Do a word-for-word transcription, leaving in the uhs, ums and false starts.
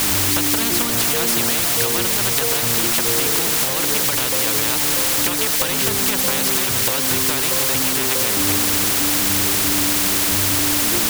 सत्रह सौ छियासी में गवर्नर जनरल की शक्ति को और भी बढ़ा दिया गया, क्योंकि परिषद के फैसले बाध्यकारी नहीं रह गए थे।